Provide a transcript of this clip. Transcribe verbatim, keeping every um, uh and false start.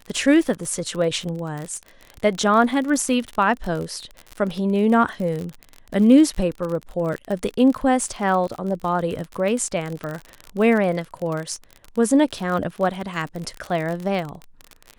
The truth of the situation was that John had received by post, from he knew not whom, a newspaper report of the inquest held on the body of Grace Danver, wherein, of course, was an account of what had happened to Clara Vale.